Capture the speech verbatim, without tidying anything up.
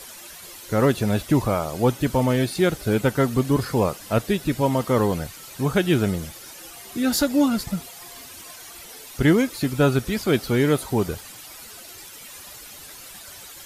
Короче, Настюха, вот типа мое сердце, это как бы дуршлаг, а ты типа макароны. Выходи за меня. Я согласна. Привык всегда записывать свои расходы.